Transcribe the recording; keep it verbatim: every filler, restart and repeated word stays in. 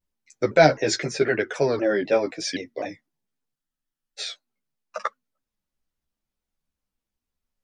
The bat is considered a culinary delicacy by